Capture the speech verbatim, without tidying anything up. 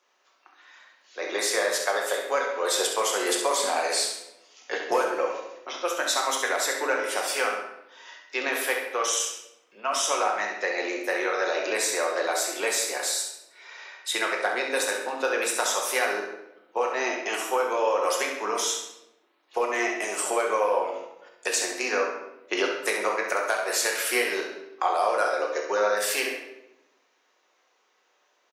La Iglesia es cabeza y cuerpo, es esposo y esposa, es el pueblo. Nosotros pensamos que la secularización tiene efectos no solamente en el interior de la Iglesia o de las iglesias, sino que también desde el punto de vista social pone en juego los vínculos, pone en juego el sentido, que yo tengo que tratar de ser fiel a la hora de lo que pueda decir,